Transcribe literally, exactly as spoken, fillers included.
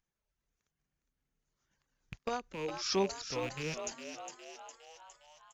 Папа ушел в туалет.